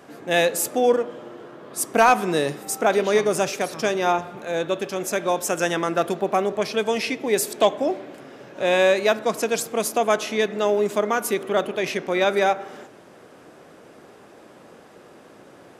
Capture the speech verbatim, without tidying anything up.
Spór sprawny w sprawie mojego zaświadczenia dotyczącego obsadzenia mandatu po panu pośle Wąsiku jest w toku. Ja tylko chcę też sprostować jedną informację, która tutaj się pojawia.